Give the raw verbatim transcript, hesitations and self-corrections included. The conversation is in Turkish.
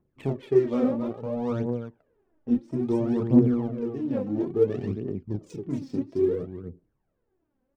çok şey var ama tam olarak hepsini doğru yapamıyorum dedin ya, bu böyle eksik mi hissettiriyor?